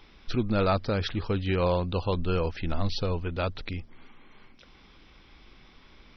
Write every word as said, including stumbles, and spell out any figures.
trudne lata, jeśli chodzi o dochody, o finanse, o wydatki.